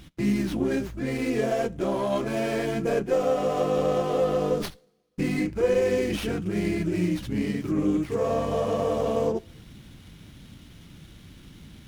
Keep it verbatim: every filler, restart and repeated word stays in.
He's with me at dawn and at dusk. He patiently leads me through trouble.